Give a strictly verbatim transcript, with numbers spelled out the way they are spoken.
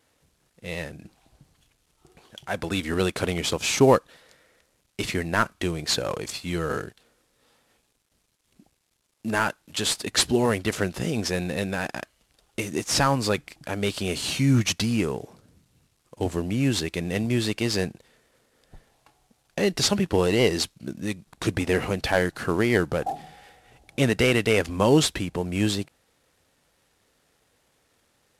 And I believe you're really cutting yourself short if you're not doing so, if you're not just exploring different things. And, and I, it, it sounds like I'm making a huge deal over music, and, and music isn't, and to some people it is, it could be their entire career, but in the day-to-day of most people, music